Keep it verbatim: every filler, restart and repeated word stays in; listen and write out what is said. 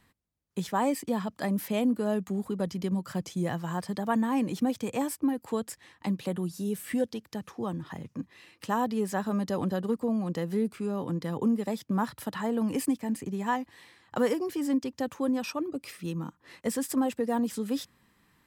Ich weiß, ihr habt ein Fangirl-Buch über die Demokratie erwartet, aber nein, ich möchte erst mal kurz ein Plädoyer für Diktaturen halten. Klar, die Sache mit der Unterdrückung und der Willkür und der ungerechten Machtverteilung ist nicht ganz ideal, aber irgendwie sind Diktaturen ja schon bequemer. Es ist zum Beispiel gar nicht so wichtig,